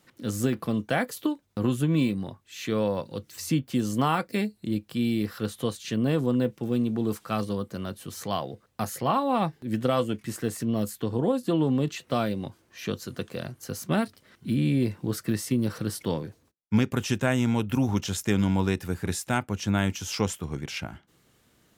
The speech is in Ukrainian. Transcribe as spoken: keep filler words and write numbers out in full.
з контексту розуміємо, що от всі ті знаки, які Христос чинив, вони повинні були вказувати на цю славу. А слава відразу після сімнадцятого розділу ми читаємо, що це таке. Це смерть і воскресіння Христові. Ми прочитаємо другу частину молитви Христа, починаючи з шостого вірша.